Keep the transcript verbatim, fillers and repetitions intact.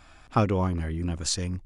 How do I know you never sing?